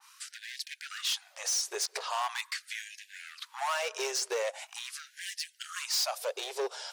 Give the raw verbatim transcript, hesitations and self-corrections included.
of the weird speculation, this, this karmic view of the world. Why is there evil? Why do I suffer evil?